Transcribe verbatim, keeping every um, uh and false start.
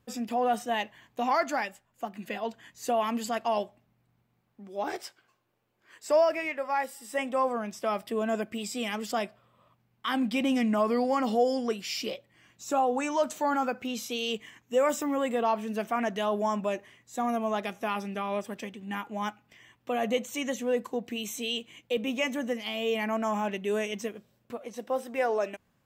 and told us that the hard drive fucking failed. So I'm just like, oh, what? So I'll get your device synced over and stuff to another P C. And I'm just like, I'm getting another one? Holy shit. So we looked for another P C. There were some really good options. I found a Dell one, but some of them were like a thousand dollars, which I do not want. But I did see this really cool P C. It begins with an A, and I don't know how to do it. It's a, it's supposed to be a Lenovo.